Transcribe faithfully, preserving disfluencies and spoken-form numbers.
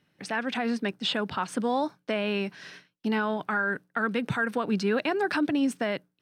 advertisers make the show possible. They, you know, are are a big part of what we do. And they're companies that,